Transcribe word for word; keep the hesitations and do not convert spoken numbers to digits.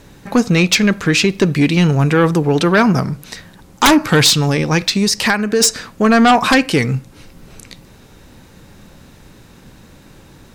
with nature and appreciate the beauty and wonder of the world around them. I personally like to use cannabis when I'm out hiking.